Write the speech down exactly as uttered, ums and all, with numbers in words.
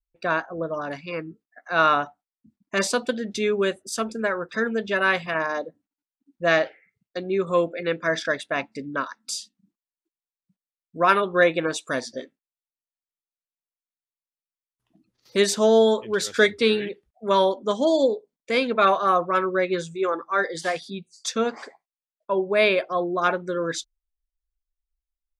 got a little out of hand. Uh, has something to do with something that Return of the Jedi had that A New Hope and Empire Strikes Back did not. Ronald Reagan as president. His whole restricting, theory. well, the whole thing about uh, Ronald Reagan's view on art is that he took away a lot of the